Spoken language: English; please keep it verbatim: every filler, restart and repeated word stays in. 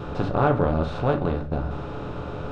his eyebrows slightly at that.